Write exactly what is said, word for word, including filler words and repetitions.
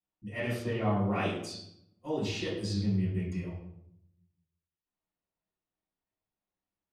And if they are right, holy shit, this is going to be a big deal.